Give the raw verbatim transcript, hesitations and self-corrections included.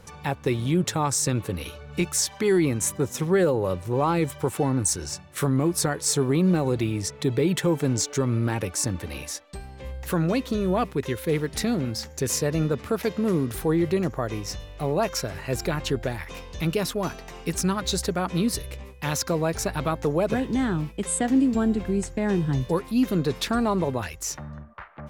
At the Utah Symphony, experience the thrill of live performances from Mozart's serene melodies to Beethoven's dramatic symphonies. From waking you up with your favorite tunes to setting the perfect mood for your dinner parties, Alexa has got your back. And guess what? It's not just about music. Ask Alexa about the weather. Right now, it's seventy-one degrees Fahrenheit. Or even to turn on the lights.